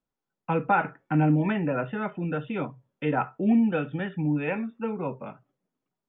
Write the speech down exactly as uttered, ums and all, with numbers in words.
El parc, en el moment de la seva fundació, era un dels més moderns d'Europa.